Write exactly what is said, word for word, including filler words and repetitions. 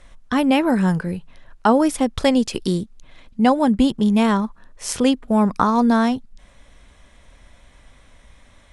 I never hungry. Always had plenty to eat. No one beat me now. Sleep warm all night.